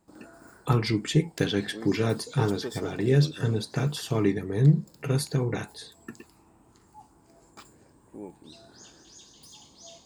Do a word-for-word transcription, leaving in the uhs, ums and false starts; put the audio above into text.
Els objectes exposats a les galeries han estat sòlidament restaurats.